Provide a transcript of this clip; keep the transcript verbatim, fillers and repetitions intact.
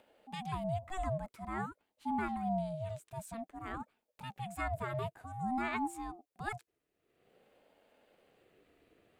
देग्लायनि गोलोम बोथोराव हिमालयनि हिल स्टेशनफोराव ट्रेफिक जाम जानायखौ नुना आं जोबोद